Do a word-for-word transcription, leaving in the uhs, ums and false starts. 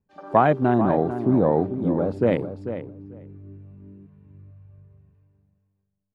five nine zero three zero U S A.